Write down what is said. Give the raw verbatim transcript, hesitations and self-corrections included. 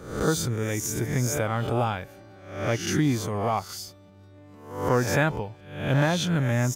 person relates to things that aren't alive, like trees or rocks. For example, imagine a man